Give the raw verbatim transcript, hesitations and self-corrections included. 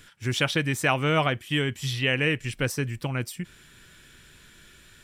je cherchais des serveurs et puis, et puis j'y allais et puis je passais du temps là-dessus.